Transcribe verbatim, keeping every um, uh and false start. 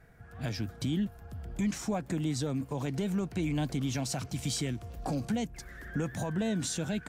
Ajoute-t-il, une fois que les hommes auraient développé une intelligence artificielle complète, le problème serait